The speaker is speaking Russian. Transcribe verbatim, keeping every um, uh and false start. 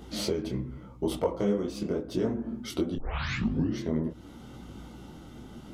с этим, успокаивая себя тем, что Всевышнего не